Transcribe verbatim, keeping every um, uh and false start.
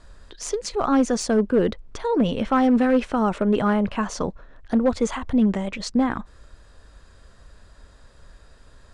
Since your eyes are so good, tell me if I am very far from the Iron Castle, and what is happening there just now."